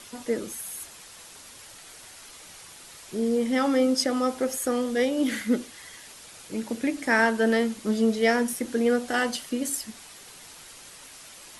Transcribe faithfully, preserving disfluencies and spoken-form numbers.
Deus. E realmente é uma profissão bem, bem complicada, né? Hoje em dia a disciplina tá difícil.